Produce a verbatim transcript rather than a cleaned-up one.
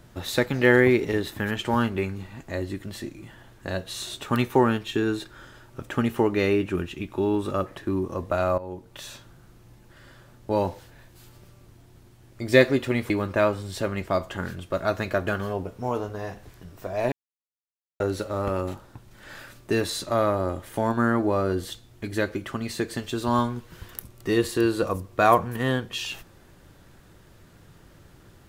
The secondary is finished winding, as you can see. That's twenty-four inches of twenty-four gauge, which equals up to about, well, exactly twenty-one thousand seventy-five turns, but I think I've done a little bit more than that, in fact, because uh, this uh, former was exactly twenty-six inches long. This is about an inch.